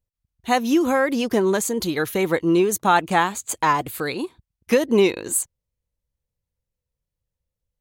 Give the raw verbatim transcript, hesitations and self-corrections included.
Have you heard you can listen to your favorite news podcasts ad-free? Good news.